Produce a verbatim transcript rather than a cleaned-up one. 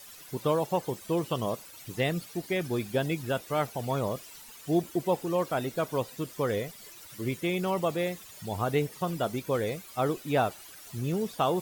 সোতৰশ সত্তৰ চনত জেমছ কুকে বৈজ্ঞানিক যাত্ৰাৰ সময়ত পূব উপকূলৰ তালিকা প্ৰস্তুত কৰে, ব্ৰিটেইনৰ বাবে মহাদেশখন দাবী কৰে আৰু ইয়াক নিউ চাউথ